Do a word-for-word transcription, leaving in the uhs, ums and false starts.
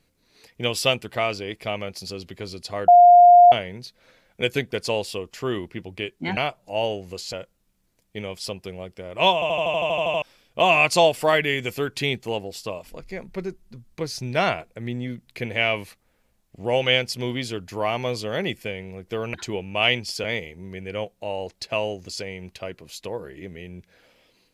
You know, Santhrakaze comments and says because it's hard to find. And I think that's also true. People get yeah. not all the set, you know, of something like that. Oh, oh, it's all Friday the thirteenth level stuff. Like, yeah, but, it, but it's not. I mean, you can have romance movies or dramas or anything. Like, they're not to a mindset. I mean, they don't all tell the same type of story. I mean,